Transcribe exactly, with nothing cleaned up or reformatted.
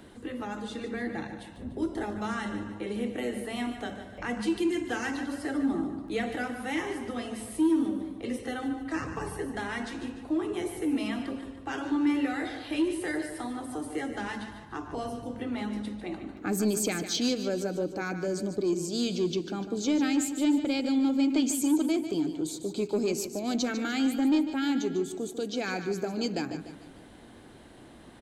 privados de liberdade. O trabalho, ele representa a dignidade do ser humano e através do ensino eles terão capacidade e conhecimento para uma melhor reinserção na sociedade após o cumprimento de pena. As iniciativas adotadas no presídio de Campos Gerais já empregam noventa e cinco detentos, o que corresponde a mais da metade dos custodiados da unidade.